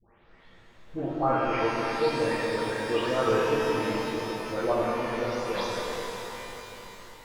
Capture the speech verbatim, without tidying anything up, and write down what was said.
fu anche corrispondente del giornale del servizio della manifestazione.